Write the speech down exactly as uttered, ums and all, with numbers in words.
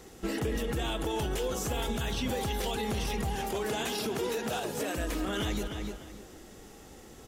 به تو دعوا قرصم نکی بگی خالی میشی بلند شو بوده بدتره من اگه